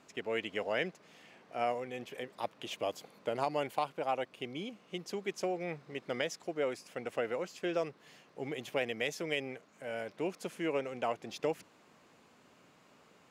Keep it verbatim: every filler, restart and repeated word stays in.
das Gebäude geräumt und abgesperrt. Dann haben wir einen Fachberater Chemie hinzugezogen mit einer Messgruppe aus, von der Feuerwehr Ostfildern, um entsprechende Messungen äh, durchzuführen und auch den Stoff